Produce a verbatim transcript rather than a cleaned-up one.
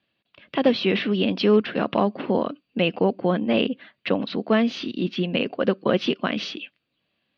他的学术研究主要包括美国国内种族关系以及美国的国际关系。